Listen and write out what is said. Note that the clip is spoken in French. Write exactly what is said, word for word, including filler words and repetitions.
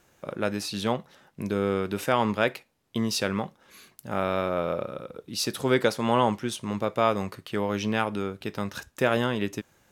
la décision de, de faire un break initialement. Euh, il s'est trouvé qu'à ce moment-là, en plus, mon papa, donc, qui est originaire de, qui est un terrien, il était